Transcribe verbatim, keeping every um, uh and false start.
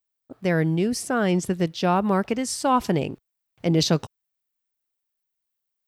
there are new signs that the job market is softening. Initial